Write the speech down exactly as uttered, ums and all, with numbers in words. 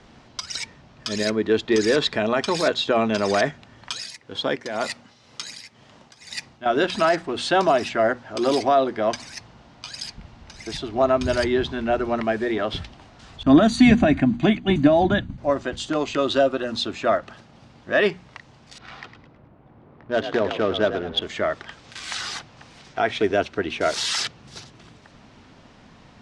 And then we just do this, kind of like a whetstone in a way, just like that. Now this knife was semi-sharp a little while ago. This is one of them that I used in another one of my videos. So let's see if I completely dulled it or if it still shows evidence of sharp. Ready? That, that still, still shows, shows evidence, evidence of sharp. Actually, that's pretty sharp.